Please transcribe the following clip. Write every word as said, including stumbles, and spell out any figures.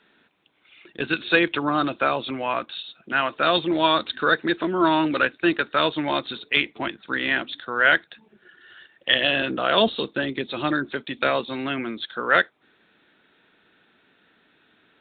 Is it safe to run one thousand watts? Now, one thousand watts, correct me if I'm wrong, but I think one thousand watts is eight point three amps, correct? And I also think it's one hundred fifty thousand lumens, correct?